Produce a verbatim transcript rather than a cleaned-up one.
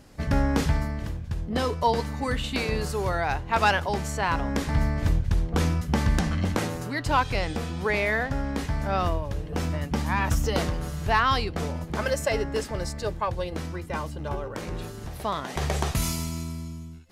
No old horseshoes or uh, how about an old saddle? We're talking rare. Oh, it is fantastic. Valuable. I'm gonna say that this one is still probably in the three thousand dollar range. Fine.